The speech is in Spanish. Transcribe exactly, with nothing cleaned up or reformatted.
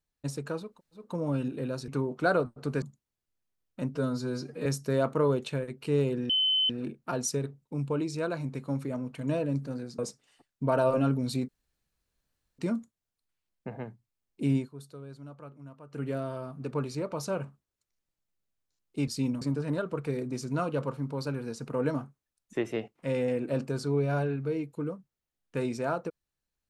En este caso, como él, él hace tú, claro, tú te... Entonces, este aprovecha de que él, él, al ser un policía, la gente confía mucho en él, entonces estás varado en algún sitio Ujú. y justo ves una, pra- una patrulla de policía pasar. Y sí, no, te sientes genial porque dices, no, ya por fin puedo salir de ese problema. Sí, sí. Él, él te sube al vehículo, te dice, ah, te